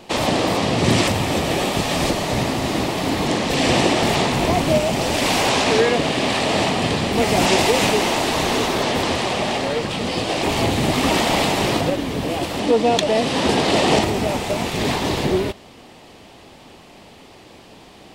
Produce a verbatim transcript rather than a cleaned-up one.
Goes out back. Goes out back.